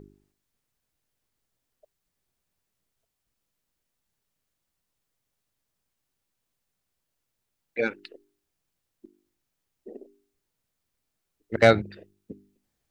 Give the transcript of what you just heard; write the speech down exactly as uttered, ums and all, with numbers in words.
بجد؟ بجد؟